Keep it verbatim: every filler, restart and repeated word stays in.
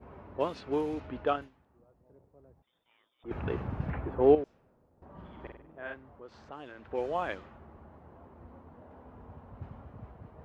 Once we'll be done deeply, his whole and was silent for a while.